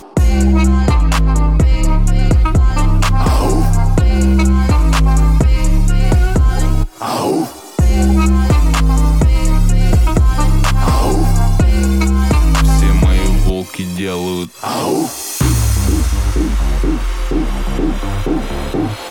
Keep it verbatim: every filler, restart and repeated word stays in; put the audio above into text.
Делают ау.